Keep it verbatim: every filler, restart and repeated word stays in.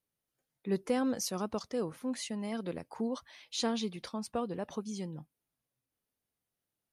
Le terme se rapportait aux fonctionnaires de la cour chargés du transport de l'approvisionnement.